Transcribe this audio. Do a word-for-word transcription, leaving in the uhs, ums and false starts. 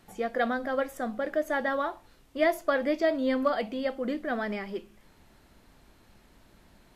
या क्रमांकावर संपर्क साधावा। या स्पर्धेच्या नियम व अटी या पुढील प्रमाणे आहेत।